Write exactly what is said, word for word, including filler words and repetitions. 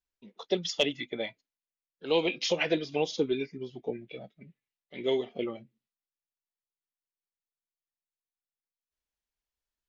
كنت البس خريفي كده يعني، اللي هو بال- الصبح تلبس بنص، بالليل تلبس بكم كده، كان كان جو حلو يعني.